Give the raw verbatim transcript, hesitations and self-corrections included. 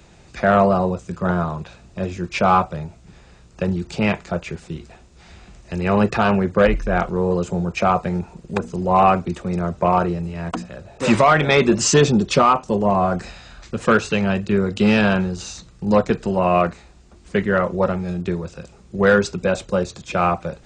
parallel with the ground as you're chopping, then you can't cut your feet. And the only time we break that rule is when we're chopping with the log between our body and the axe head. If you've already made the decision to chop the log, the first thing I do again is look at the log, figure out what I'm going to do with it. Where's the best place to chop it?